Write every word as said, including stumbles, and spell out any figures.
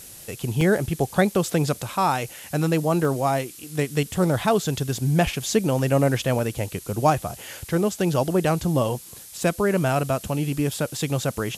they can hear, and people crank those things up to high, and then they wonder why they, they turn their house into this mesh of signal, and they don't understand why they can't get good Wi-Fi. Turn those things all the way down to low, separate them out, about twenty decibels of se- signal separation,